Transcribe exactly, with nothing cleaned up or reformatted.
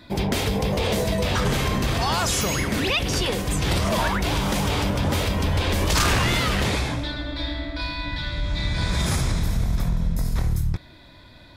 Awesome! Trick shoot!